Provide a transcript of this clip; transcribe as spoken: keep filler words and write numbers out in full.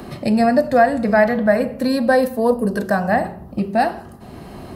இங்கே வந்து twelve divided by three by four கொடுத்துருக்காங்க. இப்போ